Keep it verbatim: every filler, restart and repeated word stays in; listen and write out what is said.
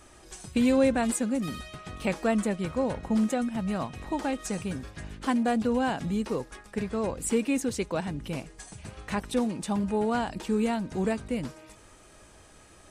브이오에이 방송은 객관적이고 공정하며 포괄적인 한반도와 미국 그리고 세계 소식과 함께 각종 정보와 교양, 오락 등